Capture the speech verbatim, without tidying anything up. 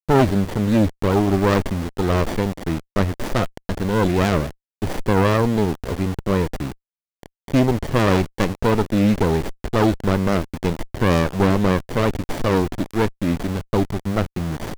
poisoned from youth by all the writings of the last century, I had sucked at an early hour the sterile milk of impiety. Human pride, that god of the egoist, closed my mouth against prayer, while my affrighted soul took refuge in the hope of nothingness.